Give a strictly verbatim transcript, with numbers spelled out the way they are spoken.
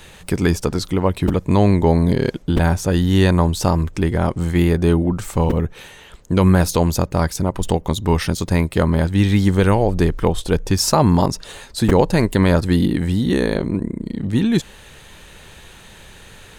list att det skulle vara kul att någon gång läsa igenom samtliga vd-ord för de mest omsatta aktierna på Stockholmsbörsen, så tänker jag mig att vi river av det plåstret tillsammans. Så jag tänker mig att vi vi, vi lyssnar